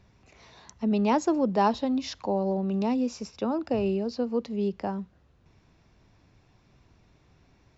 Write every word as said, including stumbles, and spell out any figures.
а меня зовут даша не школа у меня есть сестренка ее зовут вика